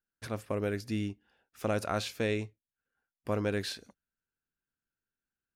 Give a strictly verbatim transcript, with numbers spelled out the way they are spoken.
van paramedics die vanuit A C V paramedics